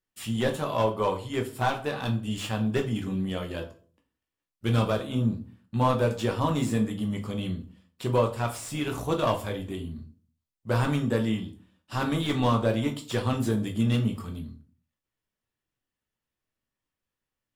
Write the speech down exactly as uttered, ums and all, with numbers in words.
کیفیت آگاهی فرد اندیشنده بیرون می آید. بنابراین ما در جهانی زندگی می کنیم که با تفسیر خود آفریده ایم. به همین دلیل همه ما در یک جهان زندگی نمی کنیم.